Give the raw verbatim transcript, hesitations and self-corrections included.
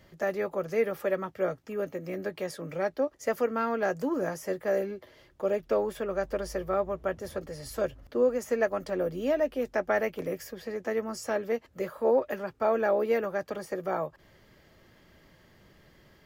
Darío Cordero fuera más proactivo, entendiendo que hace un rato se ha formado la duda acerca del correcto uso de los gastos reservados por parte de su antecesor. Tuvo que ser la Contraloría la que destapara que el ex subsecretario Monsalve dejó el raspado en la olla de los gastos reservados.